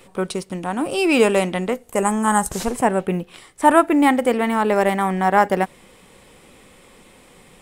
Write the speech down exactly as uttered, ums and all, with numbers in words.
Upload చేస్తుంటాను. ఈ వీడియోలో ఏంటంటే తెలంగాణ స్పెషల్ సర్వపిండి. సర్వపిండి అంటే తెలియని వాళ్ళు ఎవరైనా ఉన్నారా? తెల